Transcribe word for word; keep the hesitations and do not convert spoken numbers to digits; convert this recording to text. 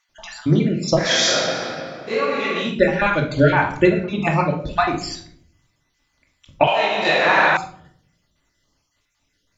Meaning such. They don't even need to have a draft. They don't need to have a place. All they need to have